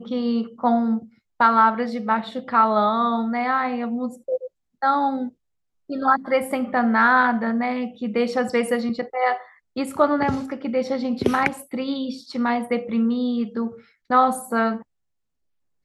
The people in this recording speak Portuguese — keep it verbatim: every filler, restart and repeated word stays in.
que com palavras de baixo calão, né? Ai, a música tão que não acrescenta nada, né? Que deixa às vezes a gente até isso quando não é música que deixa a gente mais triste, mais deprimido. Nossa,